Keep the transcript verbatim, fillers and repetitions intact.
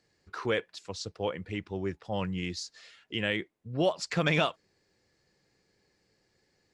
equipped for supporting people with porn use. You know, what's coming up